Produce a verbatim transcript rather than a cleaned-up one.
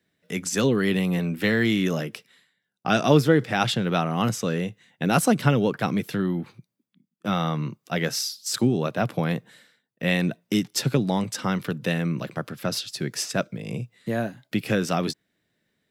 exhilarating and very like, I, I was very passionate about it, honestly. And that's like kind of what got me through, um, I guess, school at that point. And it took a long time for them, like my professors, to accept me. Yeah. Because I was